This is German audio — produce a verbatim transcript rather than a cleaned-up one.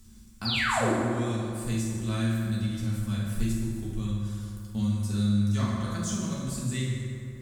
achtzehn Uhr Facebook Live in der digitalfreien Facebook-Gruppe. Und ähm, ja, da kannst du schon mal ein bisschen sehen,